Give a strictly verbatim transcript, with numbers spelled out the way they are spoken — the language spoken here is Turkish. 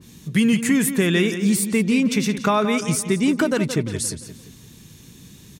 bin iki yüz T L'ye istediğin çeşit kahveyi istediğin kadar içebilirsin.